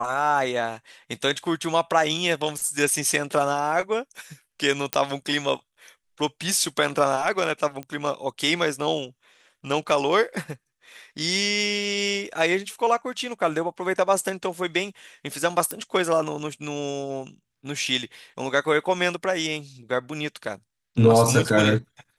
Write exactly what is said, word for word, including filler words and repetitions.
praia. Então a gente curtiu uma prainha, vamos dizer assim, sem entrar na água, porque não tava um clima propício para entrar na água, né? Tava um clima ok, mas não não calor. E aí a gente ficou lá curtindo, cara. Deu pra aproveitar bastante, então foi bem. E fizemos bastante coisa lá no, no, no, no Chile. É um lugar que eu recomendo pra ir, hein? Lugar bonito, cara. Nossa, Nossa, muito cara, bonito.